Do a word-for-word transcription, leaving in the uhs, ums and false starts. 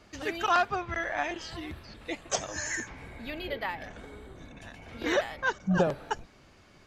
The clap of her ass cheeks. You need to die. You're dead. No.